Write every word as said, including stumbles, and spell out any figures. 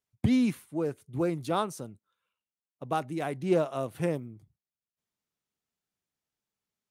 beef with Dwayne Johnson about the idea of him